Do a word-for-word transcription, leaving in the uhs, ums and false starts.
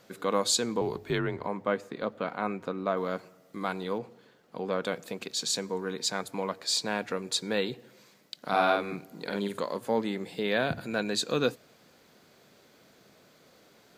We've got our symbol appearing on both the upper and the lower manual, although I don't think it's a cymbal really, it sounds more like a snare drum to me. Um, and you've got a volume here, and then there's other